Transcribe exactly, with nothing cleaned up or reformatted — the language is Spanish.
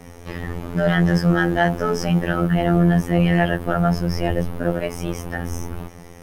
Durante su mandato se introdujeron una serie de reformas sociales progresistas.